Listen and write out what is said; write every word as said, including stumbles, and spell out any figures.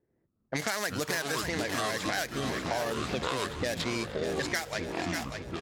I'm kind of like looking at this thing like, alright, I like this car, this looks really sketchy. It's got like, it's got like